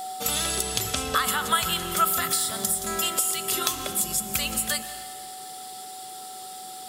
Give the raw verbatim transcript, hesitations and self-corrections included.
I have my imperfections, insecurities, things that